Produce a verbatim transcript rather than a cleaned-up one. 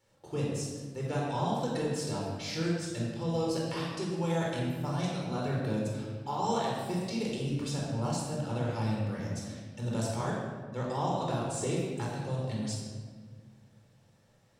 Quince. They've got all the good stuff, shirts and polos, activewear and fine leather goods, all at fifty to eighty percent less than other high-end brands. And the best part? They're all about safe, ethical, and